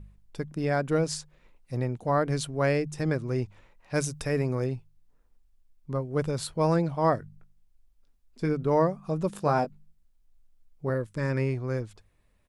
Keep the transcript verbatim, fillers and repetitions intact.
took the address, and inquired his way timidly, hesitatingly, but with a swelling heart, to the door of the flat where Fanny lived.